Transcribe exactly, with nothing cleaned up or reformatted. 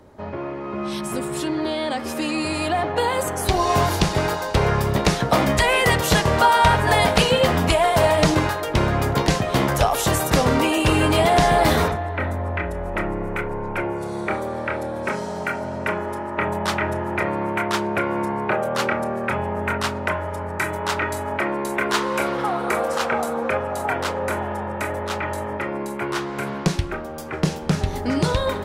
Znów przy mnie na chwilę bez słów. Odejdę, przepadnę i wiem, to wszystko minie. No.